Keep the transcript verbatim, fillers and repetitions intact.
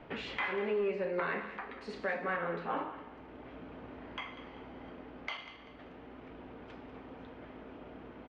I'm going to use a knife to spread mine on top.